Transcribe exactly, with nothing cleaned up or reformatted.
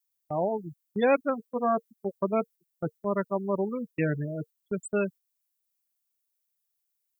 Ya oldu. Bir yerden sonra artık o kadar saçma rakamlar oluyor ki yani açıkçası